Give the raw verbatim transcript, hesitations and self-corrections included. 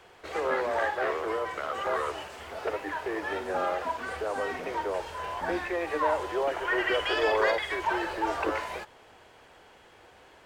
So, uh, Master West, that's going to be staging uh, down by the Kingdom. Any change in that? Would you like to move up to the O R L two three two?